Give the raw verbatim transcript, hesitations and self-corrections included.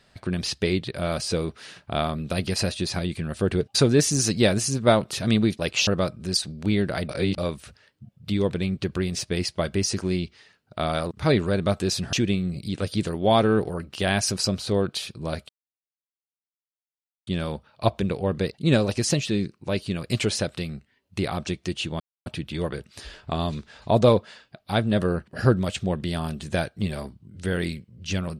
acronym SPADE. Uh, so um, I guess that's just how you can refer to it. So this is, yeah, this is about, I mean, we've like shared about this weird idea of deorbiting debris in space by basically, uh, probably read about this and shooting like either water or gas of some sort, like, you know, up into orbit, you know, like essentially like, you know, intercepting the object that you want to deorbit. Um, although I've never heard much more beyond that, you know, very general